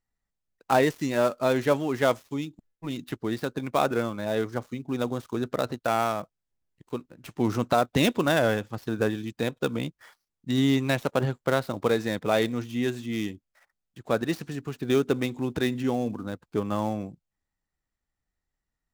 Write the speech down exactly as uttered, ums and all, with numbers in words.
Aí assim, aí eu já vou, já fui incluindo, tipo, esse é o treino padrão, né? Aí eu já fui incluindo algumas coisas para tentar, tipo, juntar tempo, né? Facilidade de tempo também. E nessa parte de recuperação, por exemplo, aí nos dias de, de quadríceps e posterior eu também incluo treino de ombro, né? Porque eu não,